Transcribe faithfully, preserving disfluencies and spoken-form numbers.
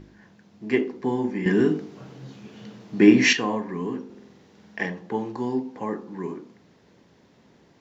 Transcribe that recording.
Gek Poh Ville Bayshore Road and Punggol Port Road